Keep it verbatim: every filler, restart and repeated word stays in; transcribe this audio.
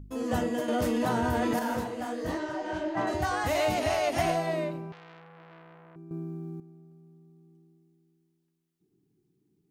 La la la la la la la la. Hey hey hey.